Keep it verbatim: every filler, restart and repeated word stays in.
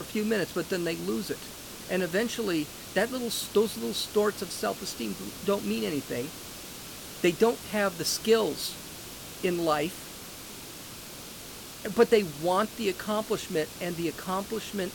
a few minutes, but then they lose it. And eventually, that little, those little storts of self-esteem don't mean anything. They don't have the skills in life, but they want the accomplishment, and the accomplishment